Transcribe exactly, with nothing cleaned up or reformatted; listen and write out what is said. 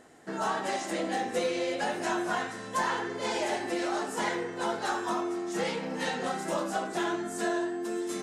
Schwingen, weben, gaffern, dann nähern wir uns Hemd und auch Rock, schwingen uns vor zum Tanz.